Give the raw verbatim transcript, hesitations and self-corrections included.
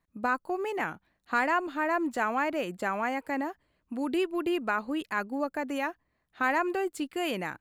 ᱵᱟᱠᱚ ᱢᱮᱱᱟ ᱦᱟᱲᱟᱢ ᱦᱟᱲᱟᱢ ᱡᱟᱶᱟᱭ ᱨᱮᱭ ᱡᱟᱶᱟᱭ ᱟᱠᱟᱱᱟ, ᱵᱩᱰᱷᱤ ᱵᱩᱰᱷᱤ ᱵᱟᱹᱦᱩᱭ ᱟᱹᱜᱩ ᱟᱠᱟᱫᱮᱭᱟ᱾ ᱦᱟᱲᱟᱢ ᱫᱚᱭ ᱪᱤᱠᱟᱹᱭᱮᱱᱟ?